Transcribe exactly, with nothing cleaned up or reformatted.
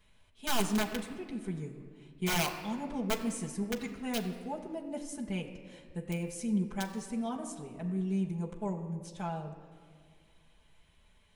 Here is an opportunity for you. Here are honorable witnesses who will declare before the Magnificent Eight that they have seen you practicing honestly and relieving a poor woman's child.